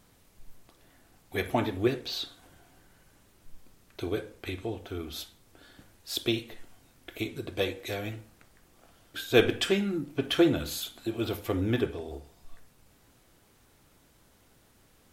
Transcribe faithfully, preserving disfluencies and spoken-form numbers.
We appointed whips to whip people, to speak, to keep the debate going. So between between us, it was a formidable